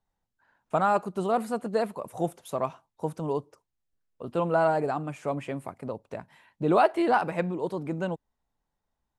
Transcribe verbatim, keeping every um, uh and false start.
فانا كنت صغير في سته ابتدائي، فك- فخفت بصراحه، خفت من القطه. قلت لهم لا لا يا جدعان، مشروع مش هينفع كده وبتاع. دلوقتي لا، بحب القطط جدا.